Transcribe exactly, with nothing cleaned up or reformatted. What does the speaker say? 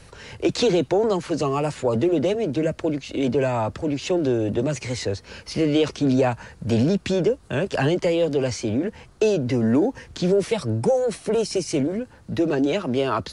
et qui répondent en faisant à la fois de l'œdème et de la, et de la production de, de masse graisseuse. C'est-à-dire qu'il y a des lipides hein, à l'intérieur de la cellule et de l'eau qui vont faire gonfler ces cellules de manière bien